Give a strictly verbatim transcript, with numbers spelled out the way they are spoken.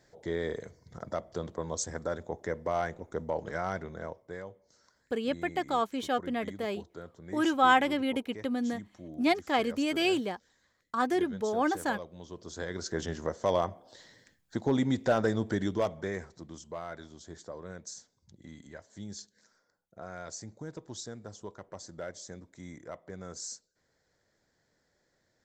qualquer, adaptando para a nossa realidade, em qualquer bar, em qualquer balneário, né, hotel. പ്രിയപ്പെട്ട E coffee foi ഷോപ്പിനടുത്തായി proibido, portanto, ഒരു nesse വാടക período, വീട് qualquer കിട്ടുമെന്ന് tipo ഞാൻ de festa, കരുതിയതേയില്ല. né? അതൊരു Devendo ser ബോണസാണ്. observado algumas outras regras que a gente vai falar. Ficou limitada aí no período aberto dos bares, dos restaurantes e, e afins, a cinquenta por cento da sua capacidade, sendo que apenas